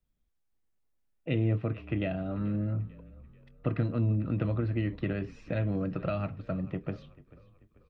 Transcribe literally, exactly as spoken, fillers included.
Eh, porque quería, mm, porque un, un- un tema curioso que yo quiero es en algún momento trabajar justamente, pues,